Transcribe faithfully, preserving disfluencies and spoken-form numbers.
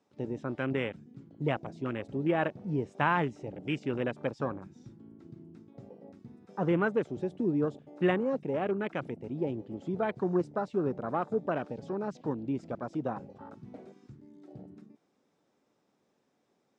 de Santander. Le apasiona estudiar y está al servicio de las personas. Además de sus estudios, planea crear una cafetería inclusiva como espacio de trabajo para personas con discapacidad.